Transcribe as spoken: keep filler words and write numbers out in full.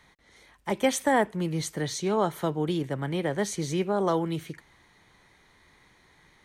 Aquesta administració afavorí de manera decisiva la unificació